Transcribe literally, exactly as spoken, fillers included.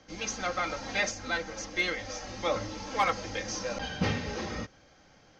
missing out on the best life experience. Well, one of the best. Yeah.